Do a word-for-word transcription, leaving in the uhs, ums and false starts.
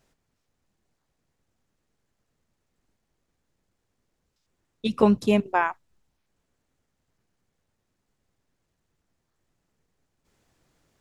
¿Y con quién va?